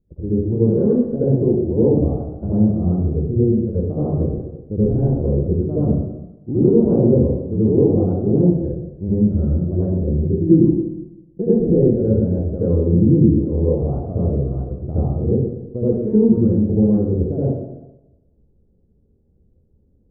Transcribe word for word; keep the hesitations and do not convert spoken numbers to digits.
is with a very special robot clamped onto the pig's esophagus, the pathway to the stomach. Little by little, the robot lengthens, in turn lengthening the tube. This pig doesn't necessarily need a robot tugging on its esophagus, but children born with a sex